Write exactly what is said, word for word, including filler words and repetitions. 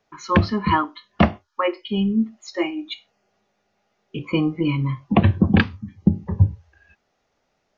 This also helped Wedkind stage it in Vienna.